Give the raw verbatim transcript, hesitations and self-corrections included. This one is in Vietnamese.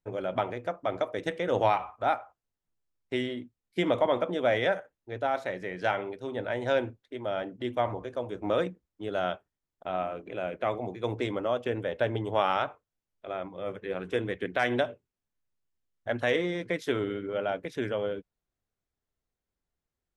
gọi là bằng cái cấp bằng cấp về thiết kế đồ họa đó. Thì khi mà có bằng cấp như vậy á, người ta sẽ dễ dàng thu nhận anh hơn khi mà đi qua một cái công việc mới, như là uh, nghĩa là trong một cái công ty mà nó chuyên về tranh minh họa, là, là chuyên về truyện tranh đó. Em thấy cái sự gọi là cái sự rồi